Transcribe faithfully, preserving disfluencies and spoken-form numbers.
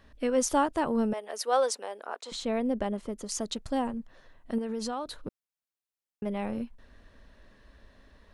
It was thought that women as well as men ought to share in the benefits of such a plan, and the result was seminary.